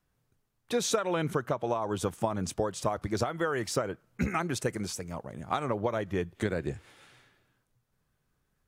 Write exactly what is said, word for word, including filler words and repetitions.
just settle in for a couple hours of fun and sports talk because I'm very excited. I'm just taking this thing out right now. I don't know what I did. Good idea.